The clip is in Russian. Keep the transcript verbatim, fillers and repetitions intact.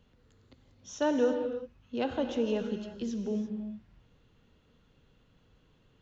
салют я хочу ехать из бум